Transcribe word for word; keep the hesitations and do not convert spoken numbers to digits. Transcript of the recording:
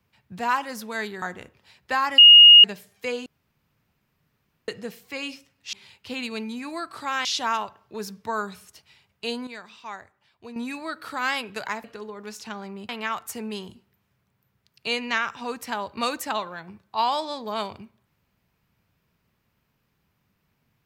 That is where you're started. That is where the faith, the faith, Katie, when you were crying, shout was birthed in your heart. When you were crying, the, I think the Lord was telling me, crying out to me in that hotel, motel room, all alone.